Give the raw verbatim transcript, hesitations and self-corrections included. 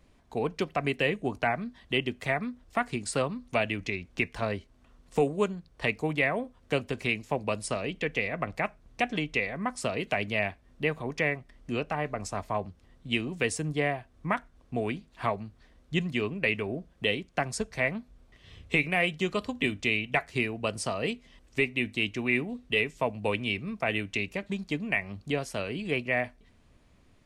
của Trung tâm Y tế quận tám để được khám, phát hiện sớm và điều trị kịp thời. Phụ huynh, thầy cô giáo cần thực hiện phòng bệnh sởi cho trẻ bằng cách cách ly trẻ mắc sởi tại nhà, đeo khẩu trang, rửa tay bằng xà phòng, giữ vệ sinh da, mắt, mũi, họng, dinh dưỡng đầy đủ để tăng sức kháng. Hiện nay chưa có thuốc điều trị đặc hiệu bệnh sởi. Việc điều trị chủ yếu để phòng bội nhiễm và điều trị các biến chứng nặng do sởi gây ra.